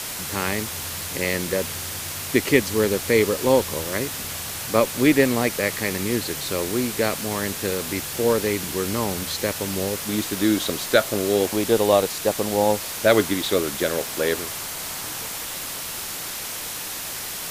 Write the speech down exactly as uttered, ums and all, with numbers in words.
time, and uh, the kids were their favorite local, right? But we didn't like that kind of music, so we got more into, before they were known, Steppenwolf. We used to do some Steppenwolf. We did a lot of Steppenwolf. That would give you sort of the general flavor.